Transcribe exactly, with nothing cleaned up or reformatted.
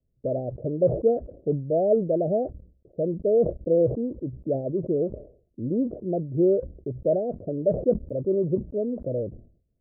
उत्तराखण्डस्य football दलः सन्तोष trophy इत्यादिषु leagues मध्ये उत्तराखण्डस्य प्रतिनिधित्वं करोति।